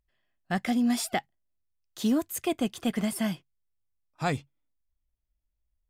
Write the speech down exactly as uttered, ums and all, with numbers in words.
わかりました。気をつけて来てください。はい。